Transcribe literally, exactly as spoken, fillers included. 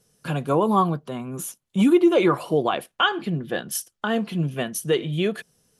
kind of go along with things. You could do that your whole life. I'm convinced. I'm convinced that you could